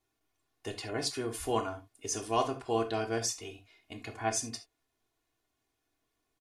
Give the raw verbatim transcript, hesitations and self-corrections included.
The terrestrial fauna is of rather poor diversity in comparison to